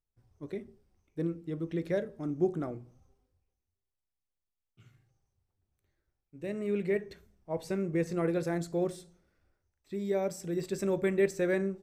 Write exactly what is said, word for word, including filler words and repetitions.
Okay, then you have to click here on book now. Then you will get option basic nautical science course, three years registration, open date seven